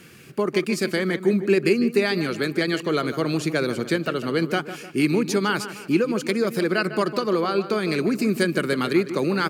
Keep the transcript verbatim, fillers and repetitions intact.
Porque Kiss F M cumple veinte años, veinte años con la mejor música de los ochenta, los noventa y mucho más. Y lo hemos querido celebrar por todo lo alto en el Within Center de Madrid con una